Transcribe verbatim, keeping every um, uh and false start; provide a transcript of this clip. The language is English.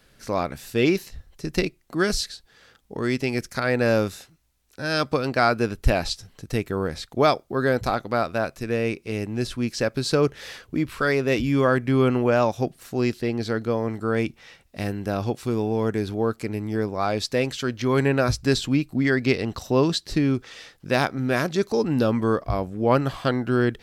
It's a lot of faith to take risks, or you think it's kind of uh, putting God to the test to take a risk? Well, we're going to talk about that today in this week's episode. We pray that you are doing well. Hopefully things are going great, and uh, hopefully the Lord is working in your lives. Thanks for joining us this week. We are getting close to that magical number of one hundred